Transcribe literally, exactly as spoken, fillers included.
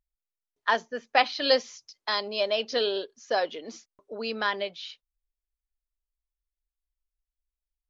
As the specialist and neonatal surgeons, we manage